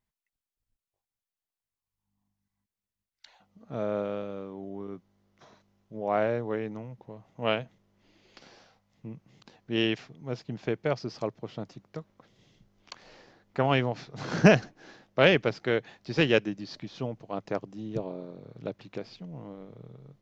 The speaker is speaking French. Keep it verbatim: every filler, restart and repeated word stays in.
Euh, ou- ouais, ouais, non, quoi. Ouais. Mm. Mais f- moi, ce qui me fait peur, ce sera le prochain TikTok. Comment ils vont faire? Oui, parce que tu sais, il y a des discussions pour interdire euh, l'application. euh,